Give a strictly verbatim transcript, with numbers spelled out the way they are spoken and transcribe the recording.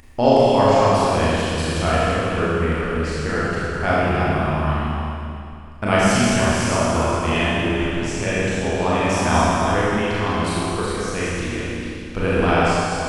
All harsh observations which I have heard regarding his character crowded into my mind, and I seized myself like a man who would leap his head into a lion's mouth and drag me Thomas with perfect safety, but at last